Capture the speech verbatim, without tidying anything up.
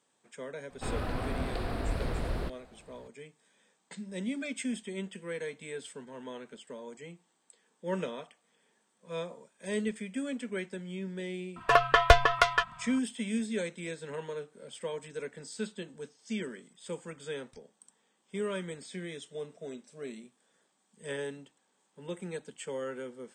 chart. I have a separate video introduction to harmonic astrology, and you may choose to integrate ideas from harmonic astrology or not. Uh, and if you do integrate them, you may choose to use the ideas in harmonic astrology that are consistent with theory. So, for example, here I'm in Sirius one point three, and I'm looking at the chart of a